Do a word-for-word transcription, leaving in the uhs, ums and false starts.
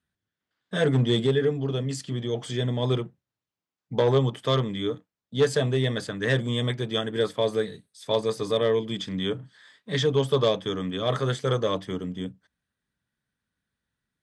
Her gün diyor gelirim burada mis gibi diyor oksijenimi alırım. Balığımı tutarım diyor. Yesem de yemesem de her gün yemek de diyor hani biraz fazla fazlası da zarar olduğu için diyor. Eşe dosta dağıtıyorum diyor. Arkadaşlara dağıtıyorum diyor.